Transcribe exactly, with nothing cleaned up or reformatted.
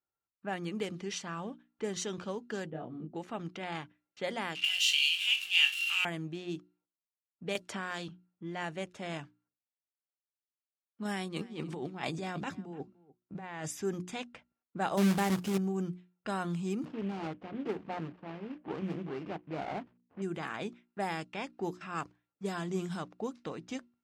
Vào những đêm thứ Sáu, trên sân khấu cơ động của phòng trà sẽ là ca sĩ hát nhạc R and B, Betty LaVette. Ngoài những nhiệm vụ ngoại giao bắt buộc, bà Sun Taek và ông Ban Ki-moon còn hiếm khi nào tránh được vòng xoáy của những buổi gặp gỡ, chiêu đãi và các cuộc họp do Liên Hợp Quốc tổ chức.